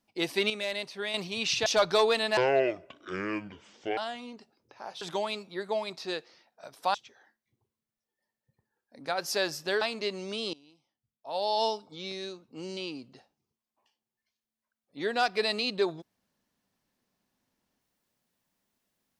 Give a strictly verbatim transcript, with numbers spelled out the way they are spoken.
If any man enter in, he shall go in and out and find pasture. Going, you're going to find pasture. God says, "There find in me all you need." You're not going to need to